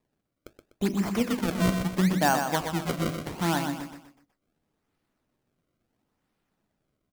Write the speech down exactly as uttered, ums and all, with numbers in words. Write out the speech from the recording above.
It was difficult to think about what he could leave behind.